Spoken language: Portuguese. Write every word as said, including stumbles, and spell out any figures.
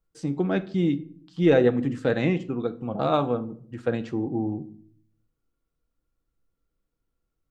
Assim, como é que, que aí é muito diferente do lugar que tu morava? Diferente o, o...